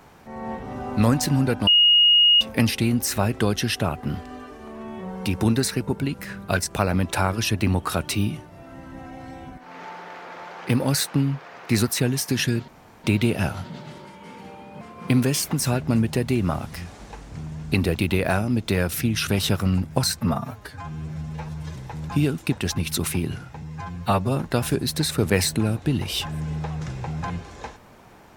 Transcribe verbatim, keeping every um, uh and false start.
neunzehnhundertneunundneunzig entstehen zwei deutsche Staaten. Die Bundesrepublik als parlamentarische Demokratie, im Osten die sozialistische D D R. Im Westen zahlt man mit der D-Mark, in der D D R mit der viel schwächeren Ostmark. Hier gibt es nicht so viel, aber dafür ist es für Westler billig.